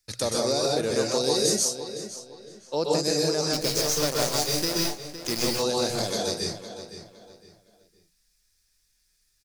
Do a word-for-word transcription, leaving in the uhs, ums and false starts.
Está rodeado, pero no podés. O tener una aplicación permanente que no podés descargarte.